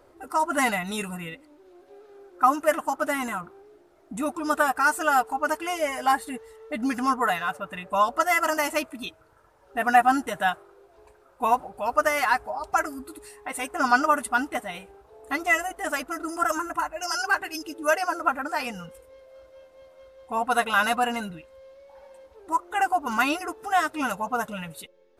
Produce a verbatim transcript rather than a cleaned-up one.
కోపದಾಯನ ನೀರು ಬರೀರೆ ಕೌನ್ ಪೇರ್ಲ ಕೋಪದಾಯನೆ ಅವಳು ಜೋಕ್ಲು ಮತ್ತು ಕಾಸಲ ಕೋಪದಕ್ಲೇ ಲಾಸ್ಟ್ ಅಡ್ಮಿಟ್ ಮಾಡ್ಬೋಡಾಯನ ಆಸ್ಪತ್ರೆಗೆ ಕೋಪದಾಯ ಬರಂದ ಸೈಪಿಗೆ లేపండి పంతేత కోప కోపదే ఆ కోపాడు ఆ సైతం మన్ను పడొచ్చు పంతేత అని ಹೇಳಿದೈತೆ ಸೈಪಡ್ ತುಂಬರ ಮಣ್ಣು ಪಾಟಾಡಿ ಮಣ್ಣು ಪಾಟಾಡಿ ಇಂಕಿ ಜೋಡೆ ಮಣ್ಣು ಪಾಟಾಡದ ಅಯ್ಯನು ಕೋಪದಕ್ಲ ಅನೆ ಬರನೆಂದ್ವಿ ಒಕ್ಕಡೆ ಕೋಪ ಮೈಂಡ್ ಉಪ್ಪುನೆ ಹಾಕ್ಲನ ಕೋಪದಕ್ಲನ ವಿಷಯ